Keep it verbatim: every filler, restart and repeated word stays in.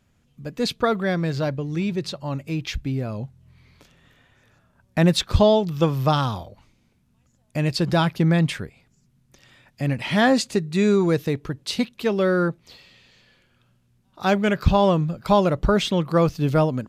But this program is, I believe it's on H B O. And it's called The Vow. And it's a documentary. And it has to do with a particular, I'm going to call him, call it a personal growth development